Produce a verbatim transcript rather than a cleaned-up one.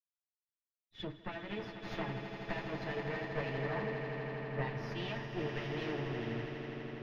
Sus padres son Carlos Alberto Airón García y René Urri.